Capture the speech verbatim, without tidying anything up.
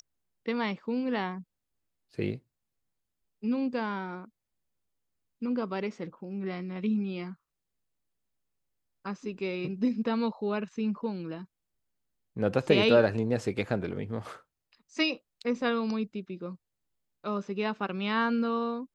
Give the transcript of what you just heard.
Tema de jungla, Sí. nunca, nunca aparece el jungla en la línea, así que intentamos jugar sin jungla. ¿Notaste Si que todas hay, las líneas se quejan de lo mismo? sí, es algo muy típico. O se queda farmeando,